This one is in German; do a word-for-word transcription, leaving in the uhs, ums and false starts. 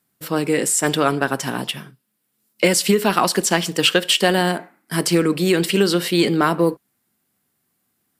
Folge ist Santhoran Bharataraja. Er ist vielfach ausgezeichneter Schriftsteller, hat Theologie und Philosophie in Marburg